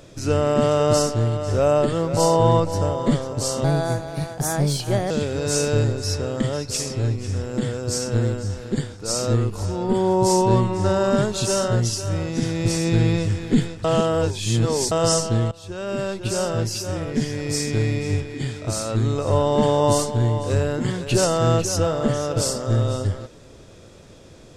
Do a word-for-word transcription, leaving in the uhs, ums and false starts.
در ماتم اشک سکینه در خون نشستی از شوقم شکستی الان انکسرم